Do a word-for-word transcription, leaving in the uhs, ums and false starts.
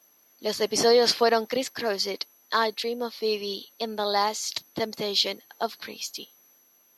Los episodios fueron "Criss Crossed", "I Dream of Phoebe" y "The Last Temptation of Christy".